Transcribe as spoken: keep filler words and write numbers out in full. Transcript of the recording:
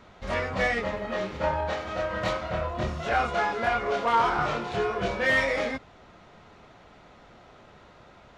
Just a little while to the day.